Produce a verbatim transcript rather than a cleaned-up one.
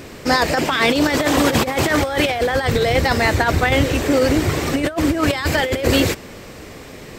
मग आता पाणी माझ्या गुडघ्याच्या वर यायला लागलंय, त्यामुळे आता आपण इथून निरोप घेऊया करडे बीच.